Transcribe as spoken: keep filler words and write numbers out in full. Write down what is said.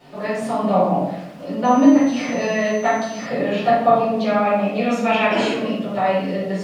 Sądową. No my takich, takich, że tak powiem, działań nie rozważaliśmy i tutaj